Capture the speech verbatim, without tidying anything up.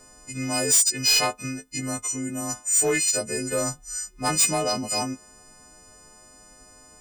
meist im Schatten immergrüner, feuchter Wälder, manchmal am Rand